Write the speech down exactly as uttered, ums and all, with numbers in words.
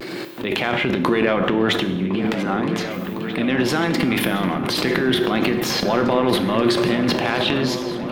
They capture the great outdoors through unique designs, and their designs can be found on stickers, blankets, water bottles, mugs, pins, patches,